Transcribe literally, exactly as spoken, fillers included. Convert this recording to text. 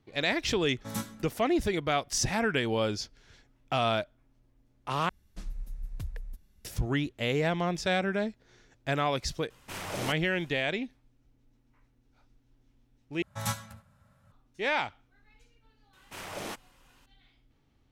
And actually, the funny thing about Saturday was uh, I three a.m. on Saturday, and I'll explain. Am I hearing Daddy? Lee? Yeah.